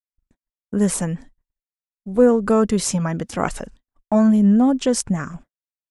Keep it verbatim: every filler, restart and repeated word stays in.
Listen, we'll go to see my betrothed, only not just now.